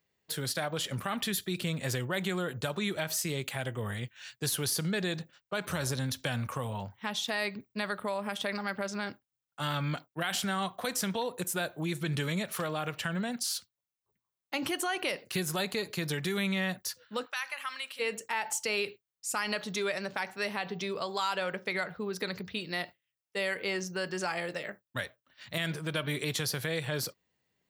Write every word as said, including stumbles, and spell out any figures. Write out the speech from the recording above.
to establish impromptu speaking as a regular W F C A category. This was submitted by President Ben Crowell. Hashtag never Crowell. Hashtag not my president. Um, rationale, quite simple. It's that we've been doing it for a lot of tournaments. And kids like it. Kids like it. Kids are doing it. Look back at how many kids at state signed up to do it and the fact that they had to do a lotto to figure out who was going to compete in it. There is the desire there. Right. And the W H S F A has